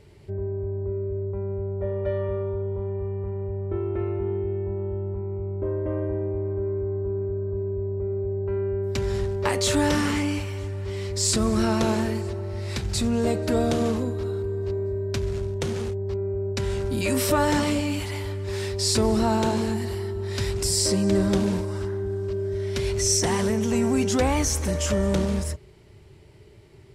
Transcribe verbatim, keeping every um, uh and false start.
I try so hard to let go. You fight so hard to say no. Silently we dress the truth.